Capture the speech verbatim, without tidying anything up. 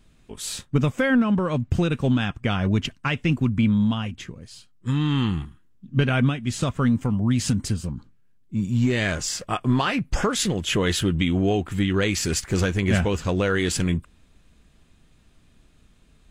with a fair number of political map guy, which I think would be my choice. Mm. But I might be suffering from recentism. Yes. Uh, my personal choice would be woke v. racist, because I think it's yeah. both hilarious and